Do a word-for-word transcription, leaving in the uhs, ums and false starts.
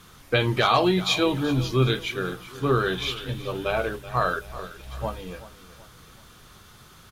Bengali children's literature flourished in the latter part of the twentieth.